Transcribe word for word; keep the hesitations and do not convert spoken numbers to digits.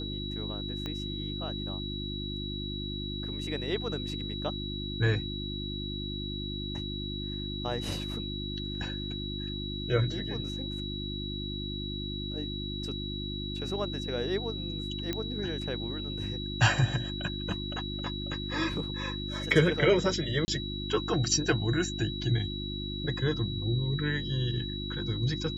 이 들어가는데 스시가 아니다. 그 음식은 일본 음식입니까? 네. 아 일본 야, 일본 생선. 아니 저 죄송한데 제가 일본 일본 요리를 잘 모르는데. 그래, 그럼 사실 이 음식 조금 진짜 모를 수도 있긴 해. 근데 그래도 모르기 그래도 음식 자체